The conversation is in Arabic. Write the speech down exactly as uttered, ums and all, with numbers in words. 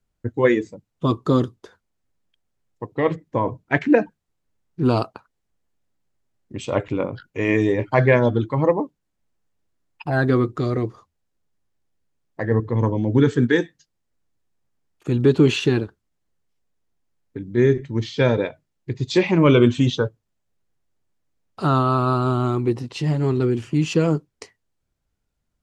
كويسة. فكرت. فكرت. طب أكلة؟ لا. مش أكلة. إيه، حاجة بالكهرباء؟ حاجة بالكهرباء. حاجة بالكهرباء موجودة في البيت؟ في البيت والشارع. في البيت والشارع. بتتشحن ولا بالفيشة؟ آه بتتشحن ولا بالفيشة؟